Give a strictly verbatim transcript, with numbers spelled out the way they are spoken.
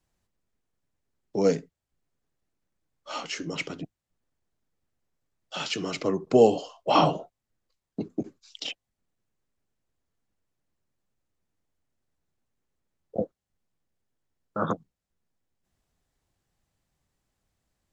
Ouais. Ah, tu manges pas du... Ah, tu manges pas le porc. Waouh. Ah,